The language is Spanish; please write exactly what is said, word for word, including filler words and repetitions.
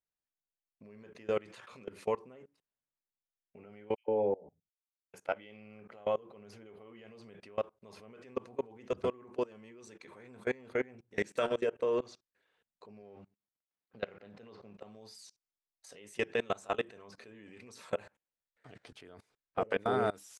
Muy metido ahorita con el Fortnite. Un amigo está bien clavado con ese videojuego y ya nos metió, a- nos fue metiendo poco a poquito a todo el grupo de amigos de que jueguen, jueguen, jueguen. Y ahí estamos ya todos, como de repente nos juntamos seis, siete en la sala y tenemos que dividirnos para, Ay, qué chido. para jugar. Apenas